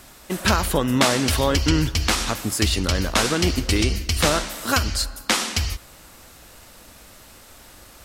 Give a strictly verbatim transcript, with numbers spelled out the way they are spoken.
Ein paar von meinen Freunden hatten sich in eine alberne Idee verrannt.